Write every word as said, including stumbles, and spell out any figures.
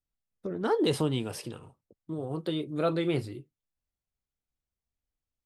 これなんでソニーが好きなの？もう本当にブランドイメージ？